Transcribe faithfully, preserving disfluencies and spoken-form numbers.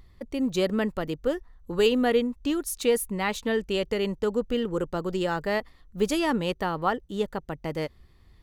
தின் German பதிப்பு வெய்மரின் டியூட்ஸ்செஸ் national தியேட்டரின் தொகுப்பில் ஒரு பகுதியாக விஜயா மேத்தாவால் இயக்கப்பட்டது.